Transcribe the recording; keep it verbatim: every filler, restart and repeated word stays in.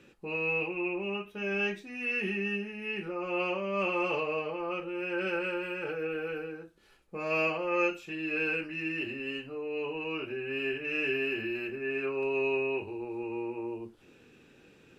ut exilaret paciem in oleo.